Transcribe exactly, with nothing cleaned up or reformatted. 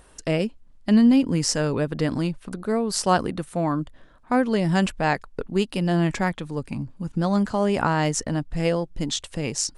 A, and innately so, evidently, for the girl was slightly deformed, hardly a hunchback, but weak and unattractive looking, with melancholy eyes and a pale, pinched face.